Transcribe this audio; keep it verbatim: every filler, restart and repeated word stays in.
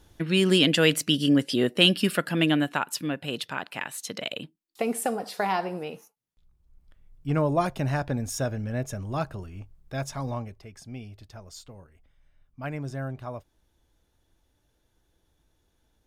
I really enjoyed speaking with you. Thank you for coming on the Thoughts from a Page podcast today. Thanks so much for having me. You know, a lot can happen in seven minutes, and luckily, that's how long it takes me to tell a story. My name is Aaron Calif.